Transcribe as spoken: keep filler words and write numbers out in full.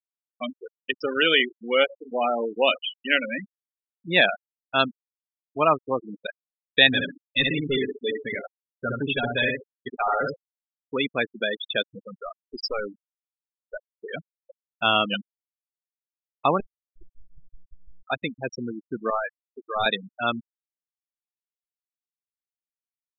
it's a really worthwhile watch. You know what I mean? Yeah. Um, what I was going to say. Venom, Anthony Kiedis lead singer, Jonathan Shante, guitarist, Flea plays the bass, Chad Smith on drums. Just so that's clear. Um, yeah. I want. I think had some really good write, good writing. Um,